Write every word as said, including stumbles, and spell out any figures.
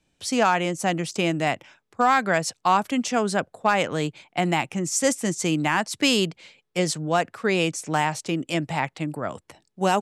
the audience understand that progress often shows up quietly, and that consistency, not speed, is what creates lasting impact and growth. Well,